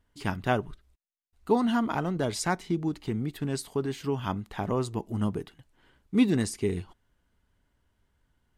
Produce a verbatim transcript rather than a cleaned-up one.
کمتر بود. گون هم الان در سطحی بود که میتونست خودش رو هم تراز با اونا بدونه. میدونست که